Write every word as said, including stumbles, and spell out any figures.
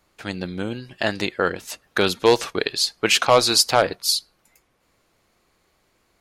between the Moon and the Earth goes both ways, which causes tides.